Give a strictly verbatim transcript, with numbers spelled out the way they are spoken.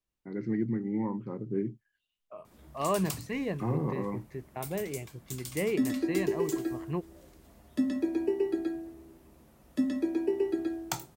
يعني لازم اجيب مجموع مش عارف ايه. اه نفسيا اه كنت اه كنت تعبان، يعني كنت متضايق نفسيا قوي، كنت مخنوق.